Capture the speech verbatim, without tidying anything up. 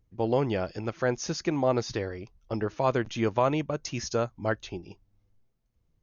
Bologna in the Franciscan monastery under Father Giovanni Battista Martini.